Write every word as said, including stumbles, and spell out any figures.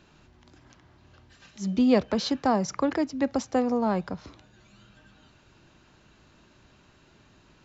сбер посчитай сколько я тебе поставил лайков